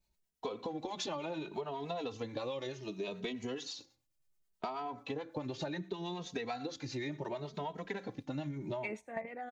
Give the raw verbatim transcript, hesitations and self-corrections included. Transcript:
¿Cómo, cómo que se llama? Bueno, una de los Vengadores, los de Avengers. Ah, que era cuando salen todos de bandos que se dividen por bandos. No, creo que era Capitán. Am- No. Esta era